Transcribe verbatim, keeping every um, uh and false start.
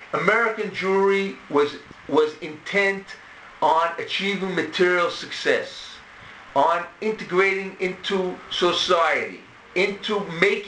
American Jewry was, was intent on achieving material success, on integrating into society, into making